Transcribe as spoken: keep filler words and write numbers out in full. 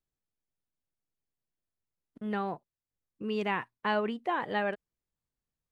No, mira, ahorita la verdad